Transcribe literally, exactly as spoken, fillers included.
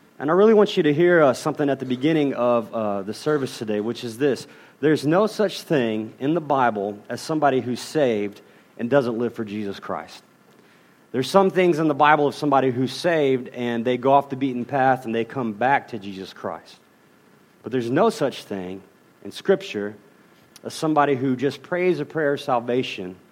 And I really want you to hear uh, something at the beginning of uh, the service today, which is this. There's no such thing in the Bible as somebody who's saved and doesn't live for Jesus Christ. There's some things in the Bible of somebody who's saved and they go off the beaten path and they come back to Jesus Christ. But there's no such thing in Scripture as somebody who just prays a prayer of salvation